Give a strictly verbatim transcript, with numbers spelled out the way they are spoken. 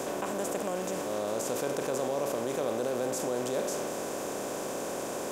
احدث تكنولوجيا؟ آه سافرت كذا مره في امريكا، عندنا ايفنتس اسمه ام جي اكس.